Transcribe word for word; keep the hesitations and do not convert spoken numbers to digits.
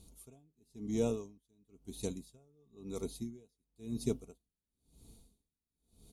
Frank es enviado a un centro especializado donde recibe asistencia para